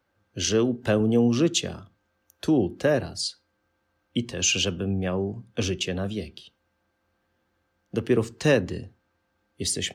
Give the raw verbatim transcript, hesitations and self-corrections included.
żył pełnią życia, tu, teraz i też, żebym miał życie na wieki. Dopiero wtedy jesteśmy